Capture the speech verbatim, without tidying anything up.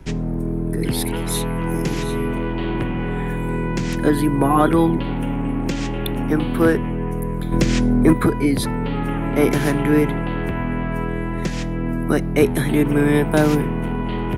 This is easy. As a model input, input is eight hundred, like eight hundred milliamp hour.